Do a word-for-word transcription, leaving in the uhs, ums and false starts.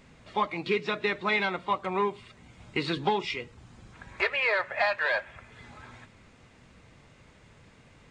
Fucking kids up there playing on the fucking roof. This is bullshit. Give me your address.